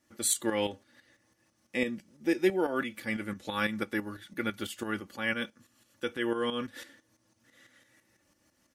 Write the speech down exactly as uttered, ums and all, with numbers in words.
the scroll, and they, they were already kind of implying that they were going to destroy the planet that they were on.